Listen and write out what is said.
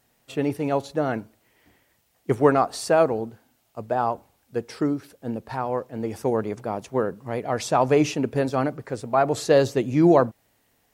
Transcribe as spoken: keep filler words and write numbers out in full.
anything else done if we're not settled about the truth and the power and the authority of God's Word, right? Our salvation depends on it because the Bible says that you are